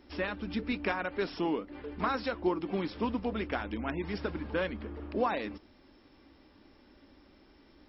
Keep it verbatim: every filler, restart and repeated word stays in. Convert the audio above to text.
certo de picar a pessoa. Mas, de acordo com um estudo publicado em uma revista britânica, o Aedes